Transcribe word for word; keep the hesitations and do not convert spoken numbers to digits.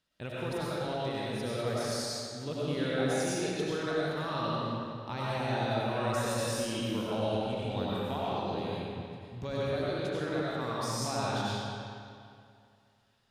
And of course, I'm logged in, so if I look here, I see that Twitter dot com, I have an R S S feed for all the people I'm following. But if I go to Twitter dot com slash